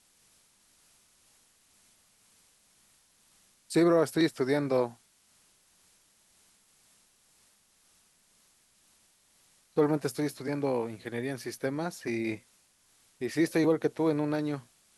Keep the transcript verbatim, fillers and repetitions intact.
Sí, bro, estoy estudiando. Actualmente estoy estudiando ingeniería en sistemas y, y sí, estoy igual que tú en un año.